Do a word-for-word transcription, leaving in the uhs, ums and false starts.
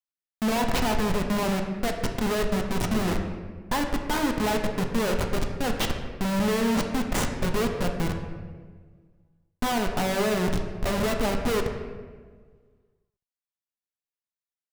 Not having it more respect toward the consumer, I would like to hear the such million speaks away from me. How I learned and what I did.